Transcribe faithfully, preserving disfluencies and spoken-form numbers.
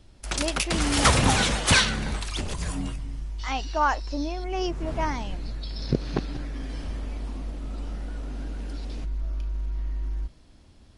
Literally nothing. Hey, guys, can you leave your game?